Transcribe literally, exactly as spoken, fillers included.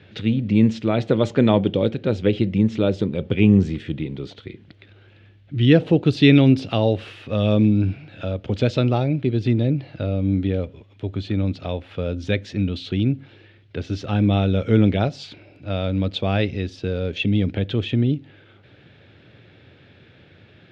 Industriedienstleister. Was genau bedeutet das? Welche Dienstleistung erbringen Sie für die Industrie? Wir fokussieren uns auf ähm, äh, Prozessanlagen, wie wir sie nennen. Ähm, wir fokussieren uns auf äh, sechs Industrien. Das ist einmal äh, Öl und Gas, äh, Nummer zwei ist äh, Chemie und Petrochemie.